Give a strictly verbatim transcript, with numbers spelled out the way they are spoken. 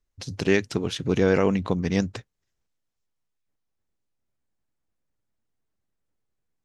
del trayecto por si podría haber algún inconveniente.